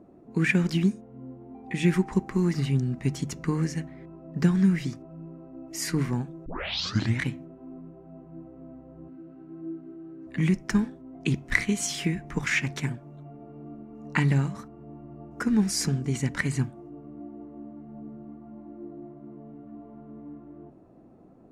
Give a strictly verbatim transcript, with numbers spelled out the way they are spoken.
Aujourd'hui, je vous propose une petite pause dans nos vies, souvent scélérées. Le temps est précieux pour chacun. Alors, commençons dès à présent.